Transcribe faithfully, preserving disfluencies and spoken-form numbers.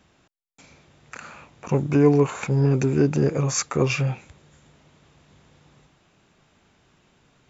про белых медведей расскажи